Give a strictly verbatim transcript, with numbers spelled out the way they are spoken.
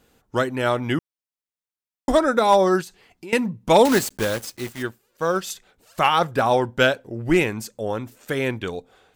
right now, new two hundred dollars in bonus bets if your first five dollar bet wins on FanDuel.